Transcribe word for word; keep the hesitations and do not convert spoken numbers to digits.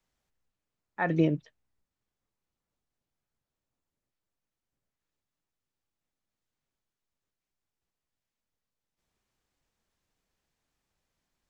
ardiente.